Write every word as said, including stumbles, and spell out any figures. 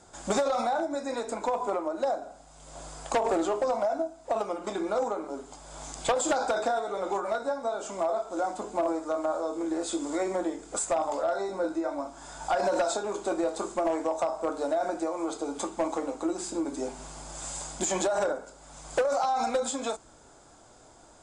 مثلا معنا مدينة كوبل ولا كوبل جو قدام معنا ولا من بيلم نورا مرد فشو حتى كابل ونقول ناديان ده شو نعرف بلان ترك مريض لنا من اللي اسمه غير ملي استعمل أي ملدي أمان أين داشر يرتدي ترك من ويبقى قبر جنام دي أون وستد ترك من كينو كل السلم دي دشن جاهرت إذا أنا ندشن جاه